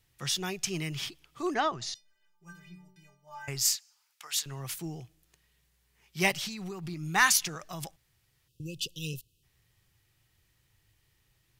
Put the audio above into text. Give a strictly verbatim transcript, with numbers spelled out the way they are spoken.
Verse nineteen, and he, who knows whether he will be a wise person or a fool? Yet he will be master of which I have.